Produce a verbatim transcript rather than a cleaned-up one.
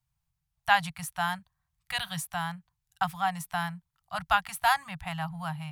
Tajikistan, Kyrgyzstan, Afghanistan اور پاکستان میں پھیلا ہوا ہے۔